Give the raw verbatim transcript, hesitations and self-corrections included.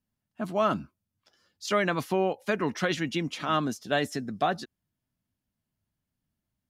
have won. Story number four, Federal Treasurer Jim Chalmers today said the budget